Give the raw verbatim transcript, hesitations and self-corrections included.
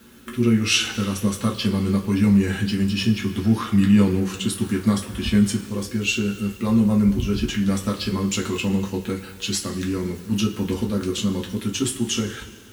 które już teraz na starcie mamy na poziomie dziewięćdziesiąt dwa milionów trzysta piętnaście tysięcy. Po raz pierwszy w planowanym budżecie, czyli na starcie mamy przekroczoną kwotę trzysta milionów. Budżet po dochodach zaczynamy od kwoty trzysta trzy